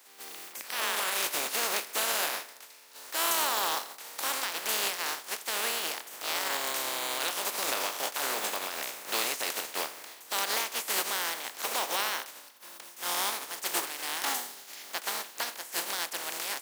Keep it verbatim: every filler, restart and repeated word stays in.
ก็ความหมายดีค่ะ victory อ่ะแล้วเขาเป็นคนแบบว่าเขาอารมณ์ประมาณไหนโดยนิสัยส่วนตัวตอนแรกที่ซื้อมาเนี่ยเขาบอกว่าน้องมันจะดุหน่อยนะแต่ตั้งตั้งแต่ซื้อมาจนวันนี้